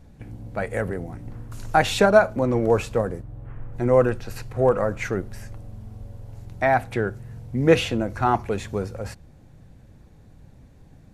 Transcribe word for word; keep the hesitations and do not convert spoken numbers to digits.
by everyone. I shut up when the war started in order to support our troops. After mission accomplished was a